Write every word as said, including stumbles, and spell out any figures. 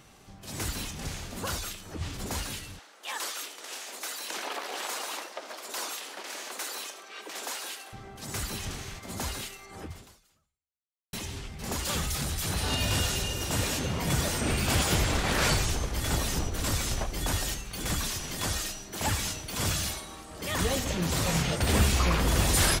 Red team's turret has been destroyed.